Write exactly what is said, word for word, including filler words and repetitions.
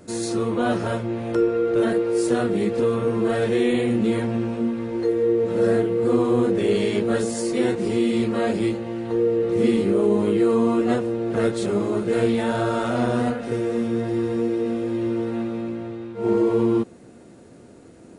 सुवः तत्सवितुर्वरेण्यं भर्गो देवस्य धीमहि धियो यो नः प्रचोदयात्।